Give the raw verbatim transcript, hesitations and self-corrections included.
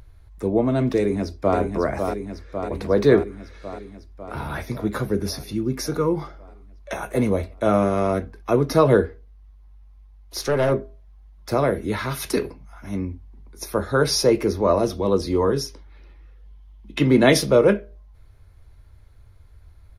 The woman I'm dating has bad breath. What do I do? Uh, I think we covered this a few weeks ago. Uh, anyway, uh, I would tell her, straight out, tell her, you have to. I mean, it's for her sake as well, as well as yours. You can be nice about it.